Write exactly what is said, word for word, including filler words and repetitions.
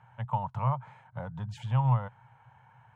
un contrat euh, de diffusion euh,